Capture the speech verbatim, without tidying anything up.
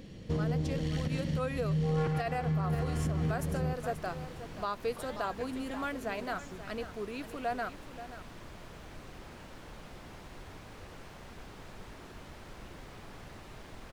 मानाचेर पुरयो तळ्ळ्यो जाल्यार वाफूय हमखास तयार जाता, वाफेचो दाबूय निर्माण जायना आनी पुरीय फुलना.